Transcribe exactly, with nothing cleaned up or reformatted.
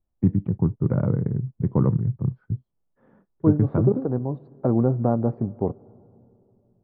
típica cultura de, de Colombia. Entonces, creo Pues que nosotros estamos. tenemos algunas bandas importantes